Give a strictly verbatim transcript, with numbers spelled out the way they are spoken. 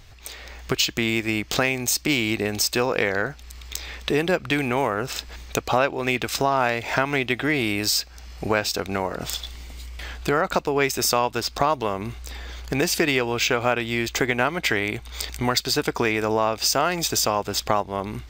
which should be the plane speed in still air. To end up due north, the pilot will need to fly how many degrees west of north? There are a couple ways to solve this problem. In this video, we'll show how to use trigonometry, and more specifically the law of sines, to solve this problem.